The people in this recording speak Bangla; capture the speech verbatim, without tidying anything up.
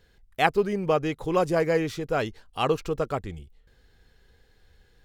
এতদিন বাদে খোলা জায়গায় এসে তাই আড়ষ্টতা কাটেনি